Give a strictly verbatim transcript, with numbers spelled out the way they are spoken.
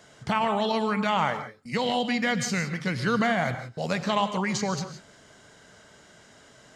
Power roll over and die. You'll all be dead soon because you're bad. Well, they cut off the resources.